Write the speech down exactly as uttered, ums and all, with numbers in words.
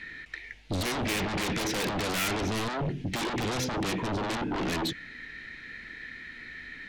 So werden wir besser in der Lage sein, die Interessen der Konsumenten einzubringen.